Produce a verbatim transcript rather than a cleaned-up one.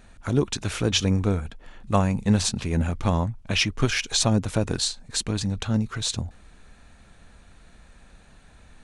I looked at the fledgling bird, lying innocently in her palm, as she pushed aside the feathers, exposing a tiny crystal.